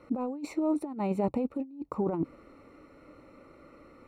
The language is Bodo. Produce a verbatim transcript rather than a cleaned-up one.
बावैसोआव जानाय जाथायफोरनि खौरां।